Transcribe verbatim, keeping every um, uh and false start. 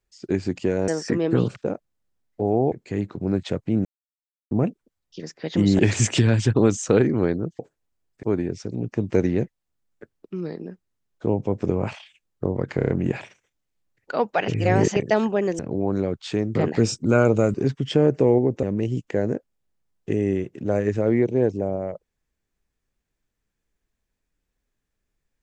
Ese queda No, con mi amiga. secota o que hay como una chapín mal. ¿Quieres que vayamos Y hoy? es que vayamos hoy, bueno, podría ser, me encantaría, Bueno, como para probar, como para cambiar. como para que no va a ser Eh, tan buena la Como en la ochenta, gana. pues la verdad, he escuchado de todo Bogotá mexicana. Eh, la de esa birria es la